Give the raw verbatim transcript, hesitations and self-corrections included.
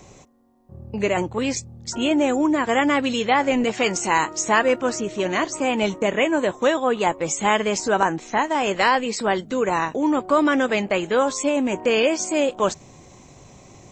Granqvist tiene una gran habilidad en defensa, sabe posicionarse en el terreno de juego y a pesar de su avanzada edad y su altura, uno coma noventa y dos metros,